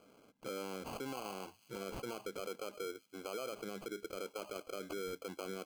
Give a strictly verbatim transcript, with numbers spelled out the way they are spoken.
Suma, suma pe care toată, valoarea finanțării pe care toată atrage compania